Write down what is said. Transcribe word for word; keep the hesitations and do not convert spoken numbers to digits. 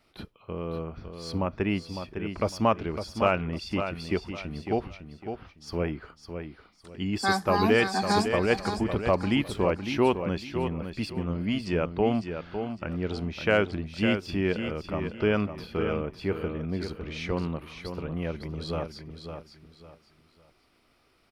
э, смотреть, смотреть, просматривать социальные сети всех учеников, учеников своих, своих. И составлять, ага, составлять ага, какую-то таблицу, отчетность именно в письменном виде о том, они размещают ли дети контент тех или иных запрещенных в стране организаций.